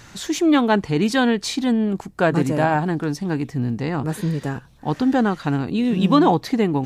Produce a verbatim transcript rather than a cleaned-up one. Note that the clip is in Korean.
수십 년간 대리전을 치른 국가들이다 맞아요. 하는 그런 생각이 드는데요. 맞습니다. 어떤 변화가 가능한가요? 이번에 음. 어떻게 된 건가요?